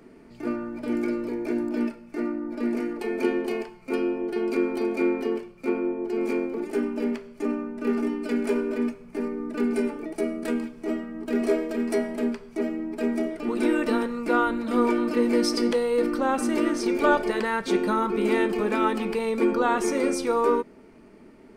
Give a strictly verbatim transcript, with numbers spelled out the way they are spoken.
Today of classes, you plopped down at your compy and put on your gaming glasses, yo.